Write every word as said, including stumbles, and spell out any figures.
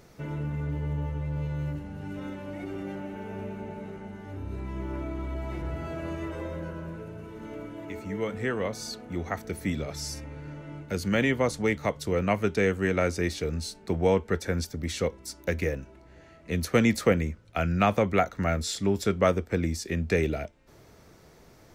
If you won't hear us, you'll have to feel us. As many of us wake up to another day of realizations, the world pretends to be shocked again. In twenty twenty, another black man slaughtered by the police in daylight.